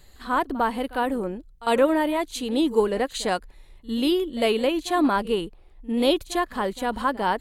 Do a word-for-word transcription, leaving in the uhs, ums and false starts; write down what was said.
हात बाहेर काढून अडवणाऱ्या चिनी गोलरक्षक ली लैलैच्या मागे नेटच्या खालच्या भागात